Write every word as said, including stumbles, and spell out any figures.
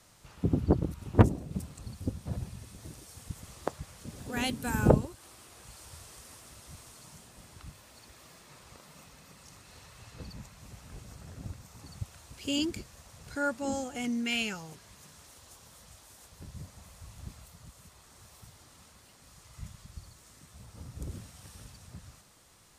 red bow, pink, purple, and male.